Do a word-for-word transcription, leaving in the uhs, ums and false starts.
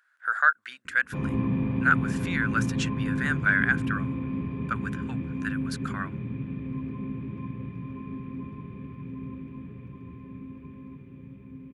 Her heart beat dreadfully, not with fear lest it should be a vampire after all, but with hope that it was Carl.